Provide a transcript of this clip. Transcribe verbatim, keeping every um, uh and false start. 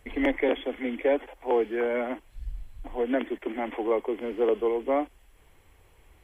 Ki megkeresett minket, hogy, hogy nem tudtunk nem foglalkozni ezzel a dologgal.